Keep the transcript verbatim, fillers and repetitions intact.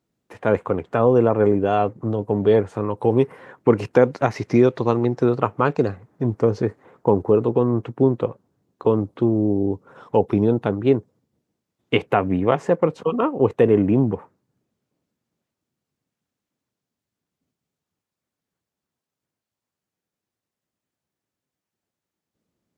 está desconectado de la realidad, no conversa, no come, porque está asistido totalmente de otras máquinas. Entonces, concuerdo con tu punto, con tu opinión también. ¿Está viva esa persona o está en el limbo?